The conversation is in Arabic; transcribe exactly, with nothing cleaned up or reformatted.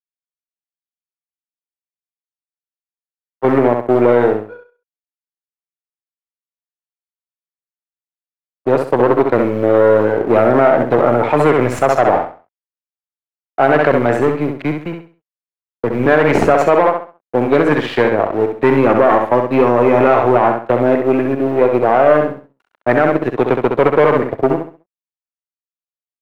كل مرة ايه يا اسطى برضه كان آه، يعني انا انت انا حظي كان الساعة سبعة. انا كان مزاجي وكيفي ان انا اجي الساعة سبعة وأقوم جاي نازل الشارع والدنيا بقى فاضية. يا لهوي على الجمال والهدوء يا جدعان. انا كنت كنت بتضطر تهرب من الحكومة